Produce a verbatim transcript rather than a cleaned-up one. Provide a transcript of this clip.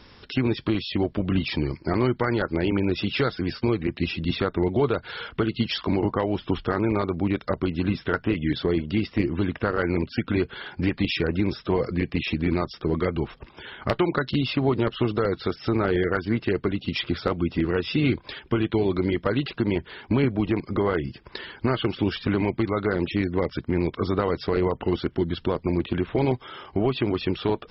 активность, прежде всего, публичную. Оно и понятно. Именно сейчас, весной две тысячи десятого года, политическому руководству страны надо будет определить стратегию своих действий в электоральном цикле две тысячи одиннадцатого — две тысячи двенадцатого годов. О том, какие сегодня обсуждаются сценарии развития политических событий в России политологами и политиками, мы будем говорить. Нашим слушателям мы предлагаем через двадцать минут задавать свои вопросы по бесплатному телефону восемь восемьсот